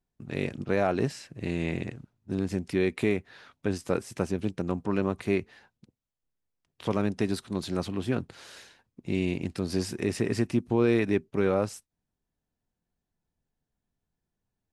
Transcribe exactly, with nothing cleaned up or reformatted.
eh, reales, eh, en el sentido de que pues está- se estás enfrentando a un problema que solamente ellos conocen la solución. Y entonces ese, ese tipo de, de pruebas